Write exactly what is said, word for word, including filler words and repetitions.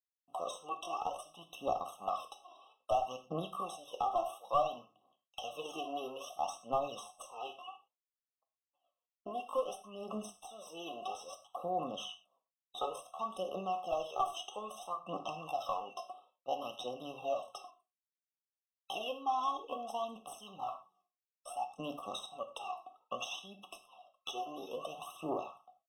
dass Mutter also die Tür aufmacht. Da wird Nico sich aber freuen. Er will ihm nämlich was Neues zeigen. Nico ist nirgends zu sehen, das ist komisch. Sonst kommt er immer gleich auf Strumpfsocken angerannt, wenn er Jenny hört. Geh mal in sein Zimmer, sagt Nikos Mutter und schiebt Jenny in den Flur.